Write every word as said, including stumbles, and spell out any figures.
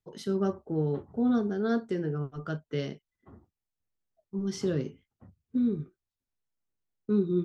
小学校こうなんだなっていうのが分かって面白い。うん。うんう